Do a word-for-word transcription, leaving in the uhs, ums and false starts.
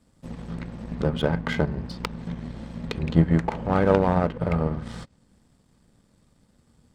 those actions can give you quite a lot of